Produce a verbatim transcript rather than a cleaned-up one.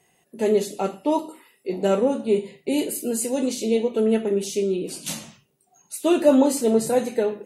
конечно, отток, и дороги. И на сегодняшний день вот у меня помещение есть. Столько мыслей мы с Радиком